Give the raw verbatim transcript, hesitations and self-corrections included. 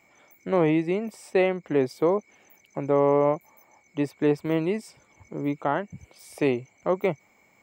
No, he's in same place, so the displacement is we can't say. Okay.